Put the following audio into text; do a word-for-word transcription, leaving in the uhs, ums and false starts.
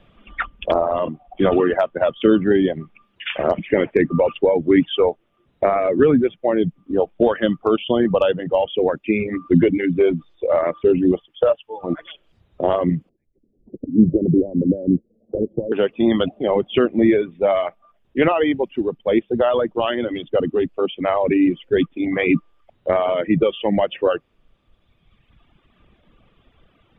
um, you know, where you have to have surgery, and uh, it's going to take about twelve weeks. So uh, really disappointed, you know, for him personally, but I think also our team. The good news is uh, surgery was successful, and um, he's going to be on the mend. But as far as our team, and you know, it certainly is. Uh, you're not able to replace a guy like Ryan. I mean, he's got a great personality. He's a great teammate. Uh, he does so much for our